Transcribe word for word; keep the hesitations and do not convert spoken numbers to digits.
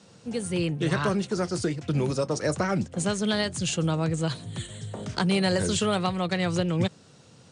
gesehen. Ich ja. habe doch nicht gesagt, dass du, ich habe nur gesagt, aus erster Hand. Das hast du in der letzten Stunde aber gesagt. Ach nee, in der letzten also. Stunde waren wir noch gar nicht auf Sendung. Ne?